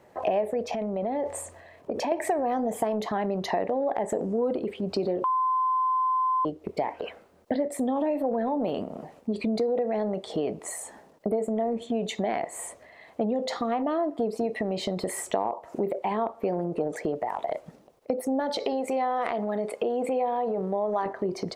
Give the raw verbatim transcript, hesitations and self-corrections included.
every ten minutes. It takes around the same time in total as it would if you did it a big day. But it's not overwhelming. You can do it around the kids. There's no huge mess. And your timer gives you permission to stop without feeling guilty about it. It's much easier, and when it's easier, you're more likely to